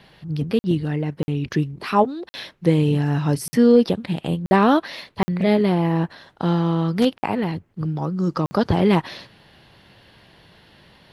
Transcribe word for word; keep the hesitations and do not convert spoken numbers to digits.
những cái gì, gọi là, về truyền thống, về, ờ, hồi xưa chẳng hạn. Đó, thành ra là, ờ, ngay cả là mọi người còn có thể là